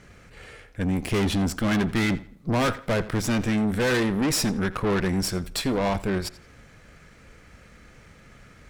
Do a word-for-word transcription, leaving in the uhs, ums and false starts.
And the occasion is going to be marked by presenting very recent recordings of two authors